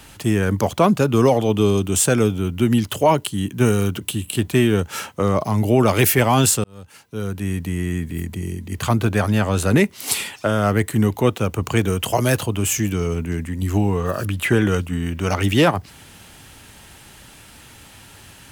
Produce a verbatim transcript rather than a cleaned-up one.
était importante, hein, de l'ordre de, de celle de deux mille trois, qui, de, de, qui, qui était euh, en gros la référence euh, des, des, des, des, des trente dernières années, euh, avec une côte à peu près de trois mètres au-dessus de, de, du niveau habituel du, de la rivière.